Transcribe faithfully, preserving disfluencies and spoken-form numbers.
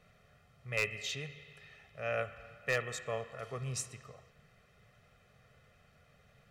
medici eh, per lo sport agonistico.